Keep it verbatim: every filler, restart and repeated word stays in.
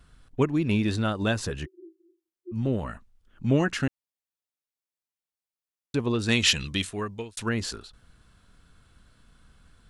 What we need is not less education, more, more training. Civilization before both races.